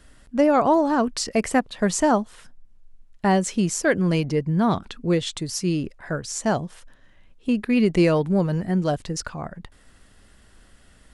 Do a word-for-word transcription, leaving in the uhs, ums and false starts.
They are all out except herself." As he certainly did not wish to see herself, he greeted the old woman and left his card.